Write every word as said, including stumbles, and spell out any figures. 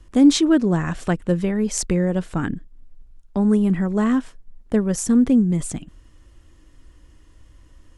Then she would laugh like the very spirit of fun. Only in her laugh, there was something missing.